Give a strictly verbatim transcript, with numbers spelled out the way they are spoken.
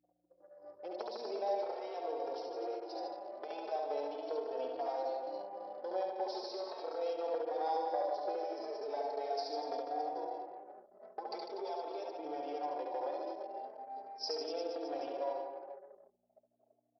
Entonces dirá el rey a los de su derecha: vengan, benditos de mi Padre, tomen posesión del reino preparado para ustedes desde la creación del mundo. Porque estuve hambriento y me dieron de comer, sediento y me dieron